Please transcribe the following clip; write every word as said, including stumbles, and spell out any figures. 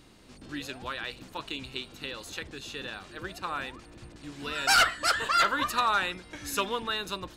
reason why I fucking hate Tails. Check this shit out. Every time you land, every time someone lands on the